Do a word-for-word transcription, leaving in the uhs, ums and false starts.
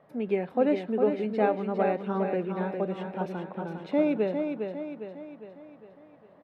میگه خودش میگفت این جوونا باید همو ببینن خودشون پسند کنن. چه عیبه؟